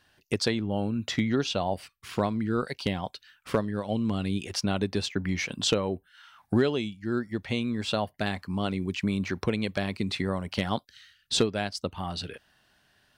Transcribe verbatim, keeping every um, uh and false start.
It's a loan to yourself from your account, from your own money. It's not a distribution. So really, you're you're paying yourself back money, which means you're putting it back into your own account. So that's the positive.